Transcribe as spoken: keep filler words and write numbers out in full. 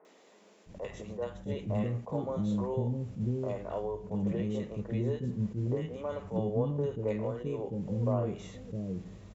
As industry and commerce grow and our population increases, the demand for water can only rise.